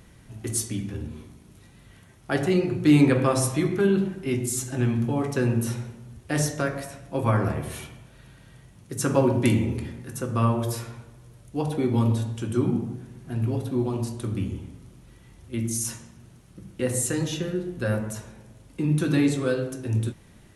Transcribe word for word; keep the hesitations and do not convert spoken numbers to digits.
its people. I think being a past pupil, it's an important aspect of our life. It's about being, it's about what we want to do and what we want to be. It's essential that in today's world, in to